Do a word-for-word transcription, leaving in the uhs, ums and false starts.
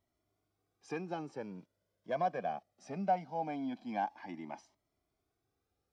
仙山線山寺仙台方面行きが入ります。